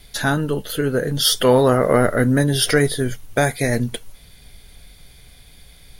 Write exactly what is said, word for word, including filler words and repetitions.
It is handled through the installer or administrative back-end.